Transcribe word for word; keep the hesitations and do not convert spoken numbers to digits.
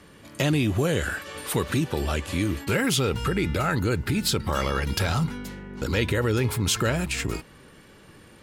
Anywhere for people like you. There's a pretty darn good pizza parlor in town. They make everything from scratch with